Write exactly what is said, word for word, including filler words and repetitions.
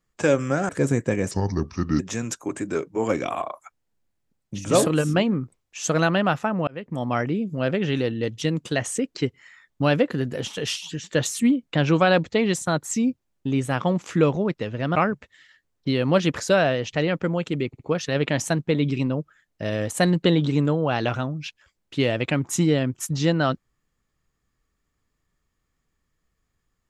Exactement. Très intéressant. De Gin du côté de Beauregard. Je suis sur le même... Je suis sur la même affaire, moi, avec mon Marley. Moi, avec, j'ai le, le gin classique. Moi, avec, je, je, je te suis. Quand j'ai ouvert la bouteille, j'ai senti les arômes floraux étaient vraiment sharp. Puis euh, moi, j'ai pris ça, je suis allé un peu moins québécois. Je suis allé avec un San Pellegrino. Euh, San Pellegrino à l'orange. Puis euh, avec un petit, un petit gin en...